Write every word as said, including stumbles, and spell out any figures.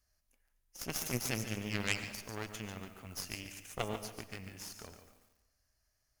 Systems engineering as originally conceived falls within this scope.